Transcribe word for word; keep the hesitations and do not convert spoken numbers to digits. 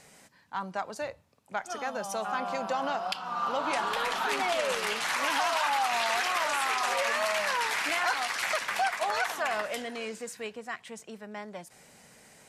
And that was it. Back together. Aww. So thank you, Donna. I love you. Thank you. Now, also in the news this week is actress Eva Mendes.